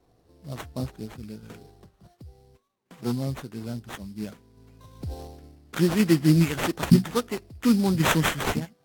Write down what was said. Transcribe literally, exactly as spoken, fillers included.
Je pense que c'est le, vraiment c'est des gens qui sont bien. Prévu de venir, c'est parce que tu vois que tout le monde est social.